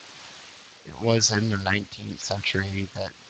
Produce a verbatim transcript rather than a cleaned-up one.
it was in the nineteenth century that